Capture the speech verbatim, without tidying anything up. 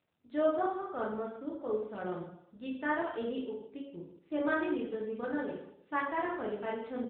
ଯୋଗଃ କର୍ମସୁ କୌଶଳମ୍ ଗୀତାର ଏହି ଉକ୍ତିକୁ ସେମାନେ ନିଜ ଜୀବନରେ ସାକାର କରିପାରିଛନ୍ତି।